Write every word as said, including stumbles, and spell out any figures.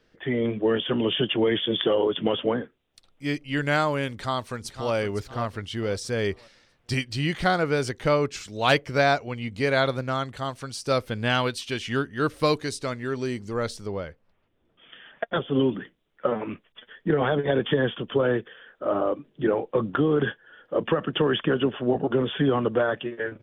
team, we're in similar situations, so it's must win. You're now in conference play conference with play. Conference U S A. Do, do you kind of, as a coach, like that when you get out of the non-conference stuff and now it's just you're you're focused on your league the rest of the way? Absolutely. Um, you know, having had a chance to play, um, you know, a good uh, preparatory schedule for what we're going to see on the back end,